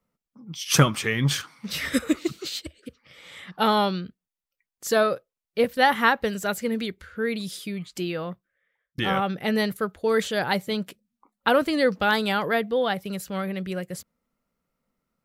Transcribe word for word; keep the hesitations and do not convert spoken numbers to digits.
Chump change. um, so if that happens, that's going to be a pretty huge deal. Yeah. Um, and then for Porsche, I think I don't think they're buying out Red Bull. I think it's more going to be like a